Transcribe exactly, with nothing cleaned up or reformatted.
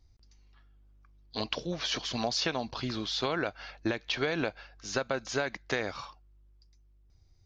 On trouve sur son ancienne emprise au sol l'actuelle Szabadság tér.